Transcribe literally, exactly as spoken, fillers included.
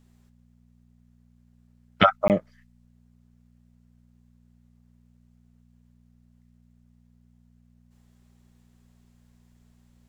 أها.